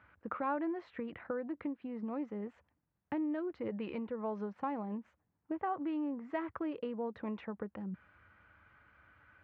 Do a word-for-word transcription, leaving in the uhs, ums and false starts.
The crowd in the street heard the confused noises and noted the intervals of silence without being exactly able to interpret them.